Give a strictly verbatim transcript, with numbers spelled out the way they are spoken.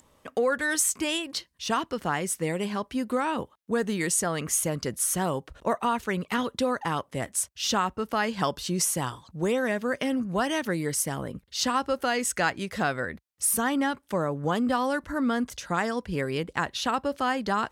Order stage? Shopify's there to help you grow. Whether you're selling scented soap or offering outdoor outfits, Shopify helps you sell. Wherever and whatever you're selling, Shopify's got you covered. Sign up for a one dollar per month trial period at shopify dot